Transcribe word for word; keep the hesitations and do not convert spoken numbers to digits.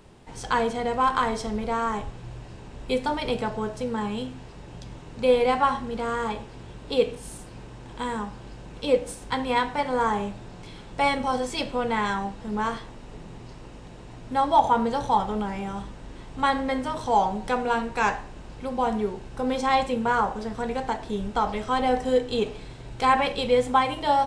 ไอใช้ได้ปะไอใช้ไม่ได้ is ต้องเป็นเอกพจน์จริงไหม they ได้ปะไม่ได้ it's อ้าว it's อันเนี้ยเป็นอะไรเป็น possessive pronoun เห็นปะน้องบอกความเป็นเจ้าของตรงไหนเหรอมันเป็นเจ้าของกำลังกัดลูกบอลอยู่ก็ไม่ใช่จริงเปล่าเพราะฉะนั้นข้อนี้ก็ตัดทิ้งตอบในข้อเดียวคือ it กลายเป็น it is biting the